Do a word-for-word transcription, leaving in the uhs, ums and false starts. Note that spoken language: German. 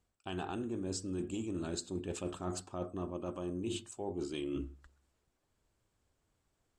Eine angemessene Gegenleistung der Vertragspartner war dabei nicht vorgesehen.